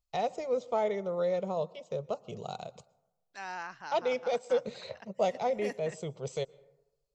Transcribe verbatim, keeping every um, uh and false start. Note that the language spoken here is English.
As he was fighting the Red Hulk, he said, Bucky lied. Uh, I need that. Su- like, I need that super serum.